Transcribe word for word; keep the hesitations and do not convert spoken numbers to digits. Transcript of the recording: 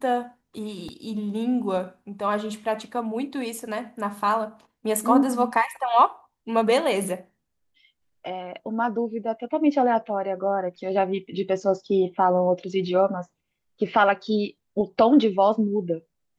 escrita e, e língua. Então a gente pratica muito isso, né? Na fala. Minhas cordas Uhum. vocais estão, ó, uma beleza. É, uma dúvida totalmente aleatória agora, que eu já vi de pessoas que falam outros idiomas, que fala que o tom de voz muda.